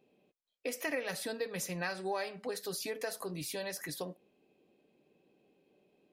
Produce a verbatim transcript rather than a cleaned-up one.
Esta relación de mecenazgo ha impuesto ciertas condiciones que son